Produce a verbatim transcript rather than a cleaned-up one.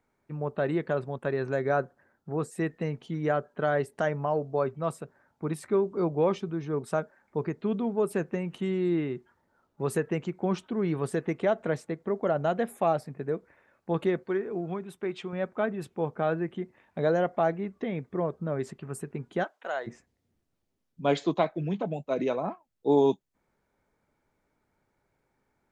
de montaria, aquelas montarias legadas, você tem que ir atrás, timar o boy. Nossa, por isso que eu, eu gosto do jogo, sabe? Porque tudo você tem que você tem que construir, você tem que ir atrás, você tem que procurar. Nada é fácil, entendeu? Porque por- o ruim dos pay to win é por causa disso, por causa que a galera paga e tem. Pronto, não, esse aqui você tem que ir atrás. Mas tu tá com muita montaria lá? Ou